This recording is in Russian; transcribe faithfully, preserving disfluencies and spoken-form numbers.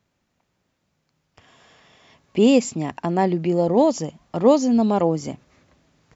песня она любила розы розы на морозе